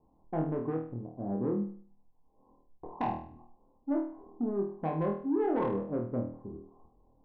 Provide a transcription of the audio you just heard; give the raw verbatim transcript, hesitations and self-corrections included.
And the Gryphon added, "Come, let's hear some of your adventures."